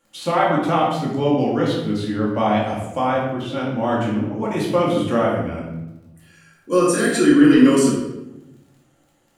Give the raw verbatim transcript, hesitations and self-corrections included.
Cyber tops the global risk this year by a five percent margin. What do you suppose is driving that? Well, it's actually really no surprise.